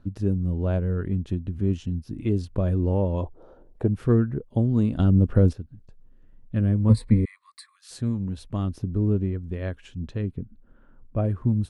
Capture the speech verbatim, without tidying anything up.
then the latter into divisions is by law conferred only on the president, and I must be able to assume responsibility of the action taken, by whom